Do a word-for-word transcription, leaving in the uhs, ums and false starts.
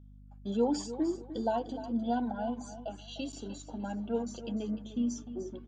Johnston leitete mehrmals Erschießungskommandos in den Kiesgruben.